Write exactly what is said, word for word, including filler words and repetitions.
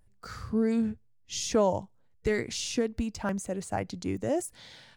crucial. There should be time set aside to do this.